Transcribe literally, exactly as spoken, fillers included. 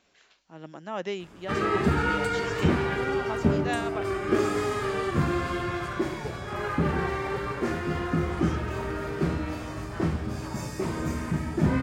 Alamak, nowadays young people cheesecake. Oh, must eat lah, but